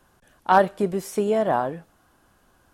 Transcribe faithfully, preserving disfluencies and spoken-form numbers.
arkebuserar